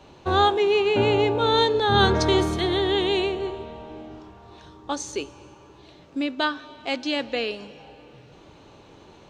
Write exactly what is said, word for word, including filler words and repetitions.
Ose, me ba, e die bang.